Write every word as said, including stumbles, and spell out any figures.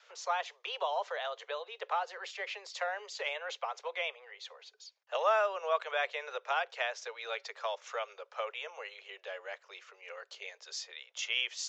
slash b-ball for eligibility, deposit restrictions, terms, and responsible gaming resources. Hello, and welcome back into the podcast that we like to call From the Podium, where you hear directly from your Kansas City Chiefs.